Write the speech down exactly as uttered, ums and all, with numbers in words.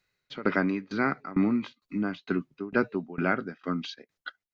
S'organitza amb una estructura tubular de fons sec.